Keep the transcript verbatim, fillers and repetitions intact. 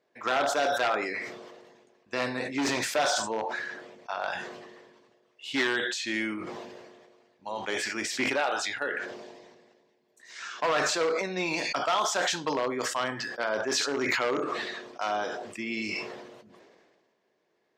grabs that value. Then using festival uh, here to, well, basically speak it out as you heard. All right, so in the About section below, you'll find uh, this early code. Uh, the